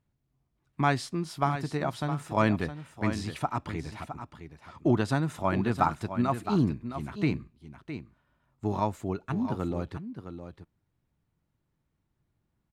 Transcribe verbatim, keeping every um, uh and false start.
Meistens wartete er auf seine Freunde, wenn sie sich verabredet hatten. Oder seine Freunde warteten auf ihn, je nachdem. Worauf wohl andere Leute...